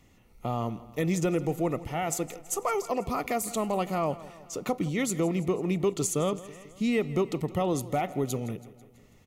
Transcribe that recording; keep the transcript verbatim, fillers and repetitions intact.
Um, and he's done it before in the past. Like somebody was on a podcast was talking about like how so a couple of years ago when he built when he built the sub, he had built the propellers backwards on it.